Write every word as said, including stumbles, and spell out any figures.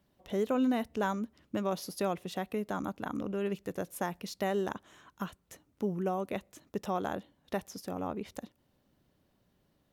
payrollen är ett land men var socialförsäkrad i ett annat land. Och då är det viktigt att säkerställa att bolaget betalar rätt sociala avgifter.